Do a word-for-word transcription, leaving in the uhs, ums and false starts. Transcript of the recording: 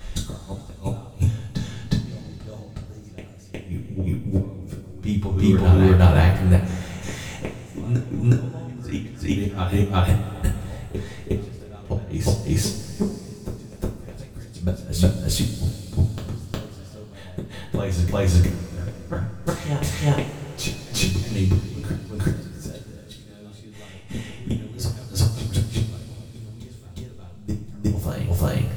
People who, people are, not who are not acting that. Places, places. Yeah, yeah. Thing.